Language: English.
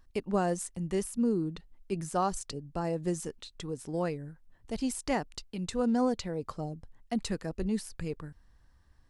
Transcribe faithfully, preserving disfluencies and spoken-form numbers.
It was in this mood, exhausted by a visit to his lawyer, that he stepped into a military club and took up a newspaper.